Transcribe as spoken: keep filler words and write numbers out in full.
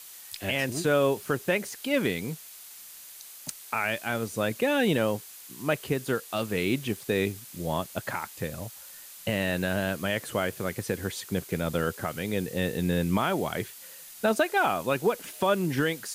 Excellent. And so for Thanksgiving, I, I was like, yeah, you know, my kids are of age if they want a cocktail. And uh, my ex-wife, like I said, her significant other are coming, and, and, and then my wife. And I was like, oh, like what fun drinks